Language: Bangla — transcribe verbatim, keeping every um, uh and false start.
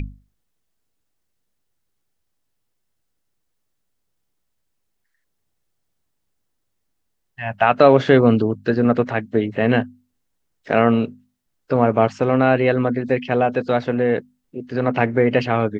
হ্যাঁ, তা তো অবশ্যই বন্ধু, উত্তেজনা তো থাকবেই, তাই না? কারণ তোমার বার্সেলোনা রিয়াল মাদ্রিদের খেলাতে তো আসলে উত্তেজনা থাকবে, এটা স্বাভাবিক।